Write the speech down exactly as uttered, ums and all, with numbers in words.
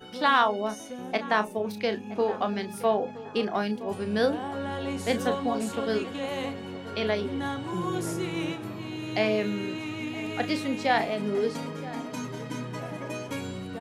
klar over, at der er forskel på, om man får en øjendråbe med benzalkoniumklorid eller i. Øhm, og det synes jeg er noget,